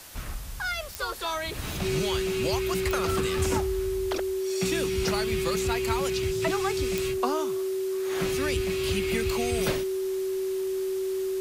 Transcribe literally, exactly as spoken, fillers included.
I'm so sorry. One, walk with confidence. Two, try reverse psychology. I don't like you. Oh. Three, keep your cool.